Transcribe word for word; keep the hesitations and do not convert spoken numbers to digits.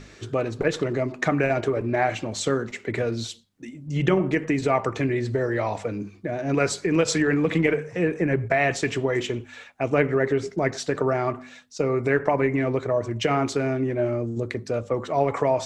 but it's basically going to come down to a national search, because you don't get these opportunities very often uh, unless unless you're looking at it in a bad situation. Athletic directors like to stick around, so they're probably, you know, look at Arthur Johnson, you know, look at uh, folks all across